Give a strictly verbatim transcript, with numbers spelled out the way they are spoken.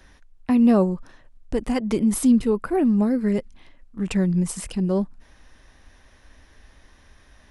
"I know, but that didn't seem to occur to Margaret," returned Missus Kendall.